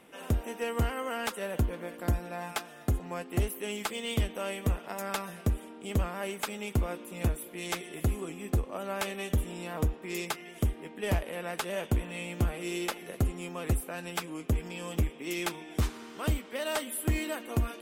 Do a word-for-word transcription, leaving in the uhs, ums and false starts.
Hit the run, run, tell the baby can't lie. For my taste, then you finish it all in my eye. In my eye, you finish cutting your speed. If you were you to all or anything, I would pay. They play a hell like a penny in my head. That thing you might stand and you will give me on the bill. Man, you better, you sweet, I come